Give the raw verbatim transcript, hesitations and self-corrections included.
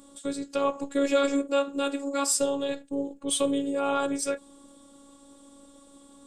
coisa e tal, porque eu já ajudo na, na divulgação, né, para os familiares.